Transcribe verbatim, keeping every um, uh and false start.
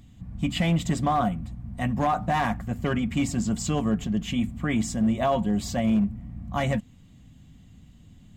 He changed his mind, and brought back the thirty pieces of silver to the chief priests and the elders, saying, I have